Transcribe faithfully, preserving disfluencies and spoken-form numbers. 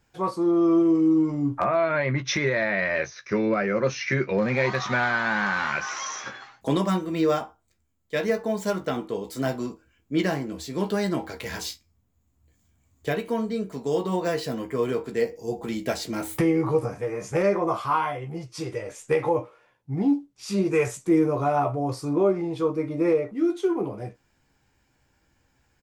ます。はい、ミッチーです。今日はよろしくお願いいたします。この番組は、キャリアコンサルタントをつなぐ未来の仕事への架け橋。キャリコンリンク合同会社の協力でお送りいたします。っていうことでですね、この、はい、ミッチーです。で、こう、ミッチーですっていうのがもうすごい印象的で、YouTube のね、